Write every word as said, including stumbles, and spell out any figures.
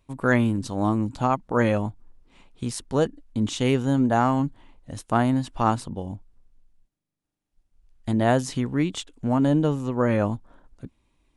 of grains along the top rail. He split and shaved them down as fine as possible. And as he reached one end of the rail, the